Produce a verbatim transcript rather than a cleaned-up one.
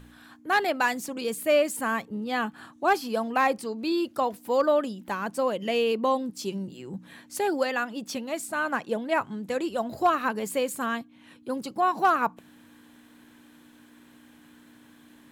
咱的万斯利的洗衫液啊，我是用来自美国佛罗里达州的柠檬精油。所以有的人伊穿的衫啊，用了毋对你用化学的洗衫，用一罐化学。